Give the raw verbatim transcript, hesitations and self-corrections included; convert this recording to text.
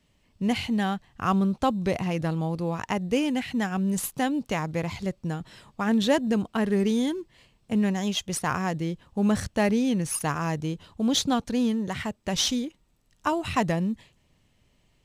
نحن عم نطبق هيدا الموضوع، قديه نحن عم نستمتع برحلتنا، وعن جد مقررين إنه نعيش بسعادة ومختارين السعادة ومش ناطرين لحتى شيء أو حدا